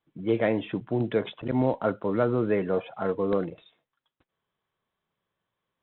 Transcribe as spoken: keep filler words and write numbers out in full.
llega en su punto extremo al poblado de Los Algodones.